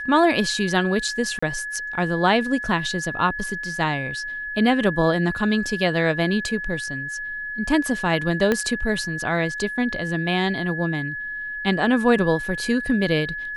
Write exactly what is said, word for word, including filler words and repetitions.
Smaller issues on which this rests are the lively clashes of opposite desires, inevitable in the coming together of any two persons, intensified when those two persons are as different as a man and a woman, and unavoidable for two committed,